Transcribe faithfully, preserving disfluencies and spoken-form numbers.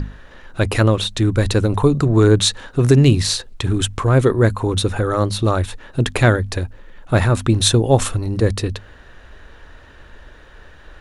I cannot do better than quote the words of the niece to whose private records of her aunt's life and character I have been so often indebted.